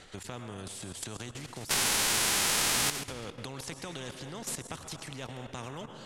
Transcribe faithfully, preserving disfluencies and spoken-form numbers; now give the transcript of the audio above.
de femmes se, se réduit considérablement. Euh, dans le secteur de la finance, c'est particulièrement parlant